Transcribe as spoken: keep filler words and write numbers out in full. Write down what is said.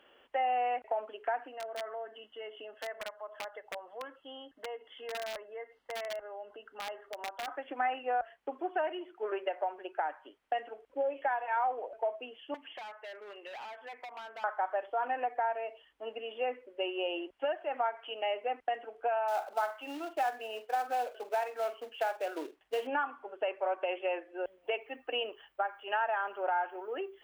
complicații neurologice și în febră pot face convulsii, deci este un pic mai zgomotoasă și mai supusă riscului de complicații. Pentru cei care au copii sub șase luni, aș recomanda ca persoanele care îngrijesc de ei să se vaccineze, pentru că vaccinul nu se administrează sugarilor sub șase luni. Deci n-am cum să-i protejez decât prin vaccinarea anturajului